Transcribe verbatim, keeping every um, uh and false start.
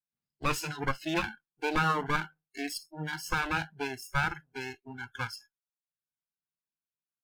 La escenografía de la obra es una sala de estar de una clase.